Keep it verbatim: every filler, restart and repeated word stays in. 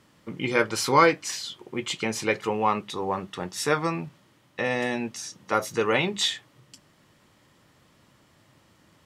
you have the switch, which you can select from one to one twenty-seven, and that's the range.